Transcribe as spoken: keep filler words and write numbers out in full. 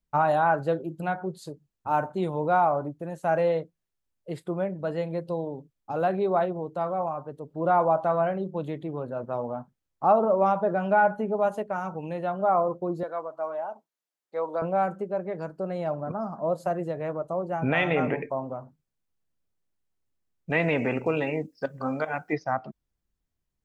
हाँ यार, जब इतना कुछ आरती होगा और इतने सारे इंस्ट्रूमेंट बजेंगे तो अलग ही वाइब होता होगा वहां पे, तो पूरा वातावरण ही पॉजिटिव हो जाता होगा। और वहां पे गंगा आरती के बाद से कहाँ घूमने जाऊंगा, और कोई जगह बताओ यार, कि वो गंगा आरती करके घर तो नहीं आऊंगा ना, और सारी जगह बताओ जहाँ नहीं कहाँ नहीं कहाँ घूम बि- पाऊंगा। नहीं नहीं बिल्कुल नहीं, सब गंगा आरती साथ